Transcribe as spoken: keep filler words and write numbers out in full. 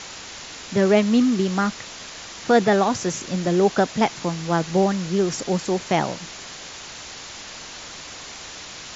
The renminbi marked further losses in the local platform while bond yields also fell.